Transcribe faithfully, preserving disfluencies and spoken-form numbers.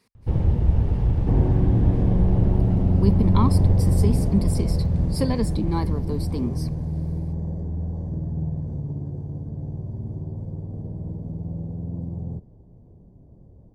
We've been asked to cease and desist, so let us do neither of those things.